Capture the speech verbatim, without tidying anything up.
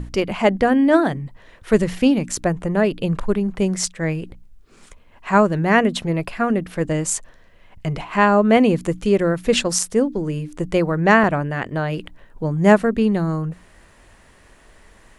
it had done none, for the Phoenix spent the night in putting things straight. How the management accounted for this, and how many of the theater officials still believed that they were mad on that night, will never be known.